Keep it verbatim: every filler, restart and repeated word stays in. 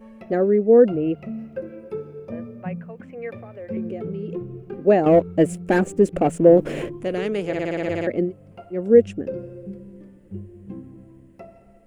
Now reward me by coaxing your father to get me well as fast as possible, that I may have in of Richmond.